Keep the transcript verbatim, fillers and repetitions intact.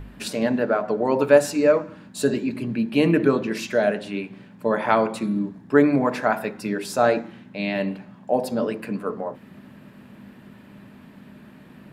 understand about the world of S E O so that you can begin to build your strategy for how to bring more traffic to your site and ultimately convert more.